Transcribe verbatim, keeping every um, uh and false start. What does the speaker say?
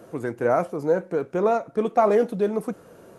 entre aspas, né, pela, pelo talento dele no futebol.